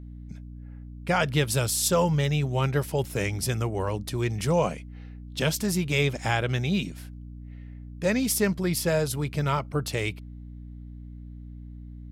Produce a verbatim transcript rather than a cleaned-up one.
God gives us so many wonderful things in the world to enjoy, just as he gave Adam and Eve. Then he simply says we cannot partake